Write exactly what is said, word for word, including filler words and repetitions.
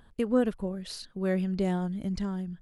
It would, of course, wear him down in time.